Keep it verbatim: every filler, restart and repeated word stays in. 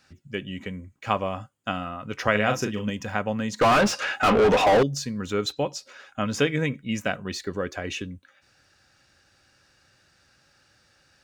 that you can cover uh, the trade outs that you'll need to have on these guys, um, or the holds in reserve spots. Um, the second thing is that risk of rotation.